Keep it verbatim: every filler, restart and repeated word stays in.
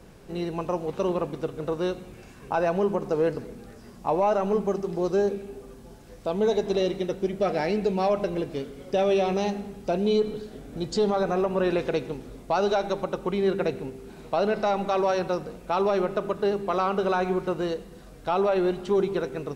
நீதிமன்றம் உத்தரவு பிறப்பித்திருக்கின்றது. அதை அமுல்படுத்த வேண்டும். அவ்வாறு அமுல்படுத்தும் போது தமிழகத்திலே இருக்கின்ற குறிப்பாக ஐந்து மாவட்டங்களுக்கு தேவையான தண்ணீர் நிச்சயமாக நல்ல முறையில் கிடைக்கும். பாதுகாக்கப்பட்ட குடிநீர் கிடைக்கும். பதினெட்டாம் கால்வாய் என்ற கால்வாய் வெட்டப்பட்டு பல ஆண்டுகள் ஆகிவிட்டது. கால்வாய் வெறிச்சோடி கிடக்கின்றது.